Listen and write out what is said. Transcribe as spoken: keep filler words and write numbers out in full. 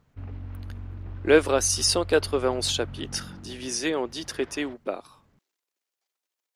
L'œuvre a six cent quatre-vingt-onze chapitres, divisés en dix traités ou parts.